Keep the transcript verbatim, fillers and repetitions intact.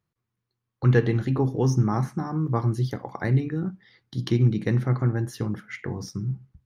Unter den rigorosen Maßnahmen waren sicher auch einige, die gegen die Genfer Konvention verstoßen.